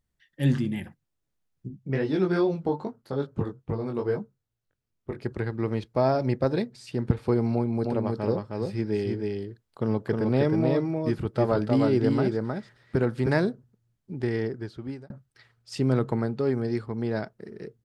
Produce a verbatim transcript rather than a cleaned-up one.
el dinero. Mira, yo lo veo un poco, ¿sabes por, por dónde lo veo? Porque, por ejemplo, mis pa- mi padre siempre fue muy, muy Muy, muy trabajador, trabajador, así así de, de con lo que con lo que tenemos, tenemos, disfrutaba al disfrutaba día y el día y demás, demás. pero al Pero final de, de su vida, sí me lo comentó y me dijo, mira, eh,